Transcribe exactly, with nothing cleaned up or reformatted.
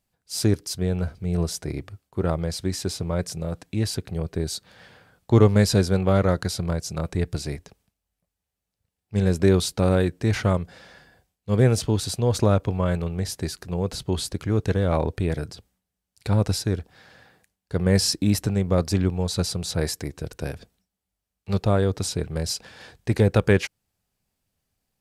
sirds viena mīlestība, kurā mēs visi esam aicināti iesakņoties, kuru mēs aizvien vairāk esam aicināti iepazīt. Mīļais Dievs, tā ir tiešām no vienas puses noslēpumaina un mistiska, no otras puses tik ļoti reāla pieredze. Kā tas ir, ka mēs īstenībā dziļumos esam saistīti ar Tevi? Nu tā jau tas ir, mēs tikai tāpēc